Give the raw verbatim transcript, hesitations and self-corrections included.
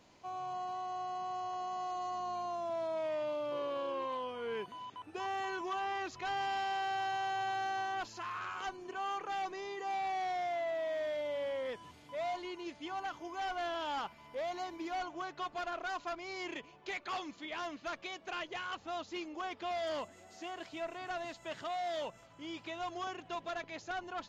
del Huesca, Sandro Ramírez. Él inició la jugada, él envió el hueco para Rafa Mir. ¡Qué confianza, qué trayazo sin hueco! Sergio Herrera despejó y quedó muerto para que Sandro